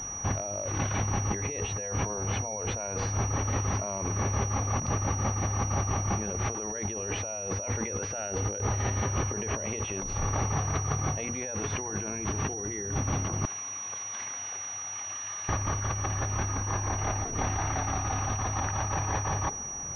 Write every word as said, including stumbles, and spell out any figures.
uh, your hitch there for smaller size, um, you know, for the regular size, I forget the size, but for different hitches. Now you do have the storage underneath the floor here.